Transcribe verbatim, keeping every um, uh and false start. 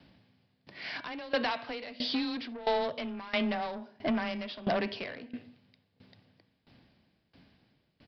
I know that that played a huge role in my no and my initial no to Carrie.